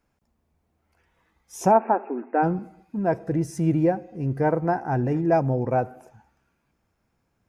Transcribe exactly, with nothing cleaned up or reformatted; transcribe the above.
Safa Sultan, una actriz siria, encarna a Leila Mourad.